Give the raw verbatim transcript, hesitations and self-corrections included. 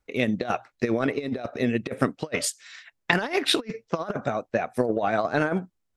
end up. They want to end up in a different place. And I actually thought about that for a while, and I'm